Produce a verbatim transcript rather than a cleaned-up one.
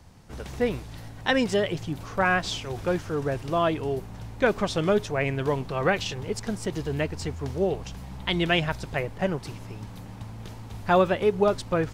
the thing. That means that if you crash or go through a red light or go across a motorway in the wrong direction, it's considered a negative reward, and you may have to pay a penalty fee. However, it works both